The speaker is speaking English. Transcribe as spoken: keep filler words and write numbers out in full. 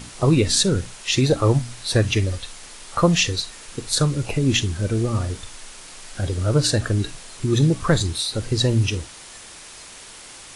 "Oh, yes, sir, she's at home," said Jeanette, conscious that some occasion had arrived, and in another second he was in the presence of his angel.